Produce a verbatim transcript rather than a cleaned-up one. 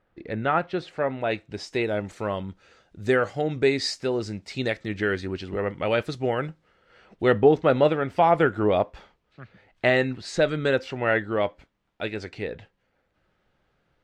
And not just from, like, the state I'm from. Their home base still is in Teaneck, New Jersey, which is where my wife was born, where both my mother and father grew up, and seven minutes from where I grew up, like, as a kid.